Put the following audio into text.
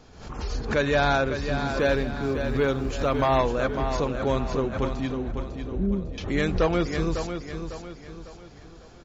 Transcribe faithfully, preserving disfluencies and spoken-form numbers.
Se calhar, se disserem que o governo está mal, é porque são contra o partido. E então esses